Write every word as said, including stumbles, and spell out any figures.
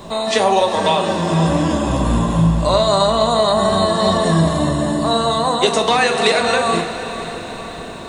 شهر رمضان يتضايق لأنه